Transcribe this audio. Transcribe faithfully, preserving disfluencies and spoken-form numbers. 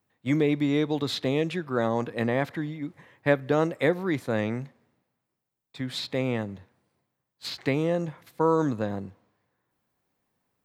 You may be able to stand your ground, and after you have done everything, to stand. Stand firm then,